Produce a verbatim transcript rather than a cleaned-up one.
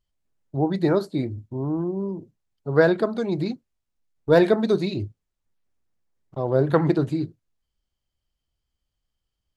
वो भी थी ना उसकी। हम्म वेलकम तो नहीं थी। वेलकम भी तो थी। हाँ वेलकम भी तो थी।